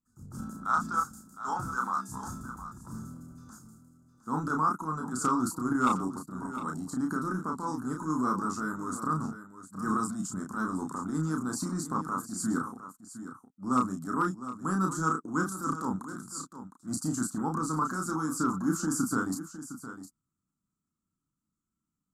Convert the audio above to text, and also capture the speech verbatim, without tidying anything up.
Автор Том Демарко. Том Демарко написал историю об опытном руководителе, который попал в некую воображаемую страну, где в различные правила управления вносились поправки сверху. Главный герой – менеджер Уэбстер Томпкинс. Мистическим образом оказывается в бывшей социалистической